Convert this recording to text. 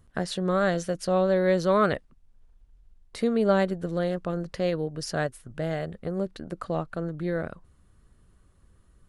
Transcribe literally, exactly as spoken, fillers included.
I surmise that's all there is on it." Toomey lighted the lamp on the table beside the bed and looked at the clock on the bureau.